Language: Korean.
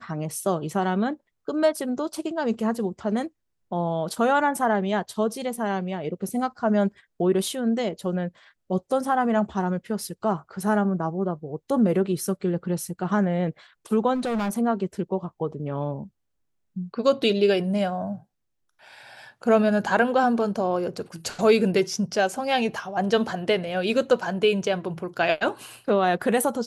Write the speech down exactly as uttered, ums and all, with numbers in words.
당했어. 이 사람은 끝맺음도 책임감 있게 하지 못하는 어, 저열한 사람이야, 저질의 사람이야, 이렇게 생각하면 오히려 쉬운데, 저는 어떤 사람이랑 바람을 피웠을까? 그 사람은 나보다 뭐 어떤 매력이 있었길래 그랬을까 하는 불건전한 생각이 들 것 같거든요. 그것도 일리가 있네요. 그러면은 다른 거 한 번 더 여쭤보고, 저희 근데 진짜 성향이 다 완전 반대네요. 이것도 반대인지 한번 볼까요? 좋아요. 그래서 더